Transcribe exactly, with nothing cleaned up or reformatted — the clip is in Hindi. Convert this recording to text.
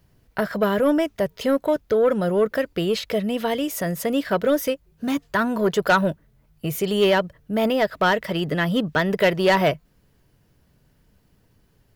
अखबारों में तथ्यों को तोड़ मरोड़ कर पेश करने वाली सनसनी खबरों से मैं तंग हो चुका हूँ, इसलिए अब मैंने अखबार खरीदना ही बंद कर दिया है।